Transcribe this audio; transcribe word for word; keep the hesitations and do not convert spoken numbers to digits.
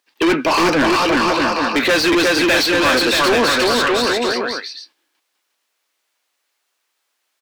It would bother me because it was the best part of the story.